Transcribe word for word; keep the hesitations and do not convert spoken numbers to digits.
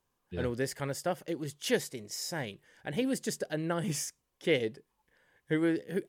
yeah. and all this kind of stuff. It was just insane. And he was just a nice kid who was, who